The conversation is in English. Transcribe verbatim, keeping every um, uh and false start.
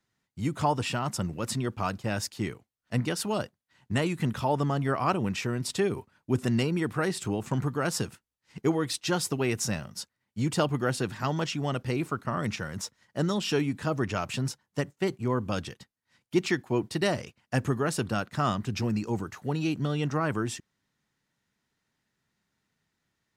You call the shots on what's in your podcast queue. And guess what? Now you can call them on your auto insurance too with the Name Your Price tool from Progressive. It works just the way it sounds. You tell Progressive how much you want to pay for car insurance, and they'll show you coverage options that fit your budget. Get your quote today at Progressive dot com to join the over twenty-eight million drivers.